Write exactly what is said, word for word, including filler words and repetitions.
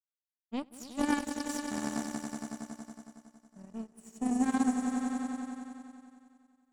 It's just a smile, but it's enough.